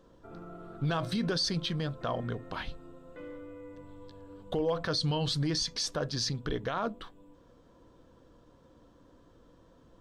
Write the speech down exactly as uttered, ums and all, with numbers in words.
na vida sentimental, meu Pai. Coloca as mãos nesse que está desempregado,